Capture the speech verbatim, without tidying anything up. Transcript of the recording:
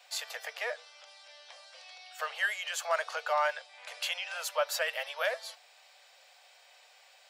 certificate. From here, you just want to click on continue to this website anyways.